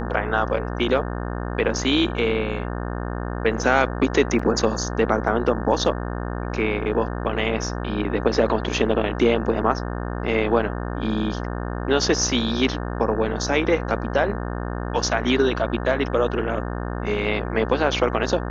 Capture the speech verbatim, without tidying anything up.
traen nada por el estilo, pero sí eh, pensaba, viste, tipo esos departamentos en pozo que vos ponés y después se va construyendo con el tiempo y demás. Eh, bueno, y no sé si ir por Buenos Aires, capital, o salir de capital y ir por otro lado. Eh, ¿me puedes ayudar con eso?